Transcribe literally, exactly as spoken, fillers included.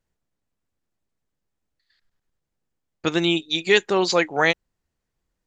But then you, you get those like random